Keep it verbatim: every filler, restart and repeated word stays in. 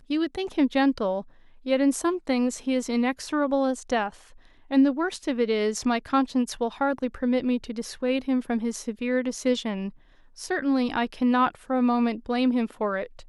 You would think him gentle, yet in some things he is inexorable as death, and the worst of it is, my conscience will hardly permit me to dissuade him from his severe decision. Certainly I cannot for a moment blame him for it.